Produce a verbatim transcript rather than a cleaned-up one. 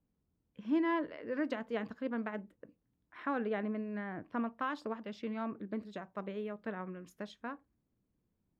هنا رجعت يعني تقريبًا بعد حوالي يعني من ثمانية عشر لواحد وعشرين يوم البنت رجعت طبيعية وطلعوا من المستشفى.